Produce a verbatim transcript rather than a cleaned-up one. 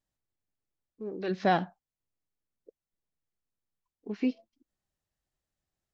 بالفعل. وفي